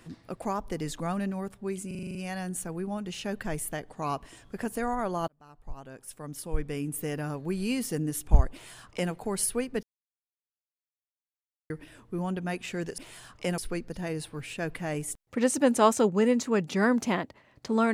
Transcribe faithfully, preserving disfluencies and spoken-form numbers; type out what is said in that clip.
a crop that is grown in North Louisiana, and so we wanted to showcase that crop because there are a lot of byproducts from soybeans that uh, we use in this part. And of course, sweet potatoes, we wanted to make sure that and sweet potatoes were showcased. Participants also went into a germ tent to learn